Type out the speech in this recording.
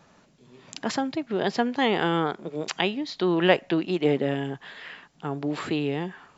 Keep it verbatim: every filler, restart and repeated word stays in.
sometime sometime uh I used to like to eat at the uh buffet ah